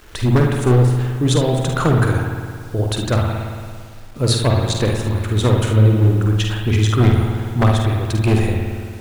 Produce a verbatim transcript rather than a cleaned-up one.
He went forth resolved to conquer or to die, as far as death might result from any wound which Mrs. Greener might be able to give him.